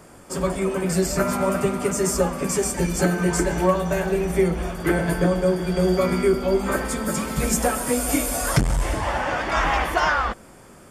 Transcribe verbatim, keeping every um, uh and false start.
of our human existence, one thing consists of consistence, and it's that we're all battling fear. Fear, I don't know, you know why we're here. Oh my, too deep, please stop thinking.